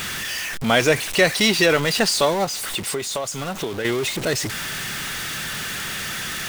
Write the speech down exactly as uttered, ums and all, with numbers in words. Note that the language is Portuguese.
Mas aqui, que aqui geralmente é só, tipo, foi só a semana toda. Aí hoje que tá esse